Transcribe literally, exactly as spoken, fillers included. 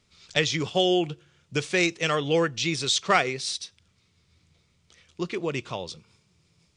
as you hold the faith in our Lord Jesus Christ, look at what he calls him.